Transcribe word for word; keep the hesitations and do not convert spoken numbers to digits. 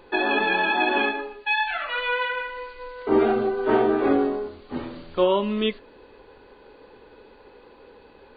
Komik